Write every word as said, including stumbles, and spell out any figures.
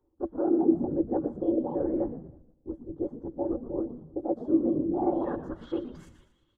The ferment of the devastated area was the distant report is assuming myriads of shapes.